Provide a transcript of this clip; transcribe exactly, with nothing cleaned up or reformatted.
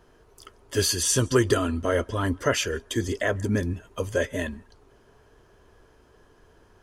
This is simply done by applying pressure to the abdomen of the hen.